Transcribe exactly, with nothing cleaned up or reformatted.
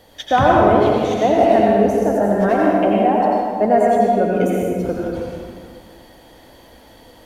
Erstaunlich, wie schnell ein Minister seine Meinung ändert, wenn er sich mit Lobbyisten trifft.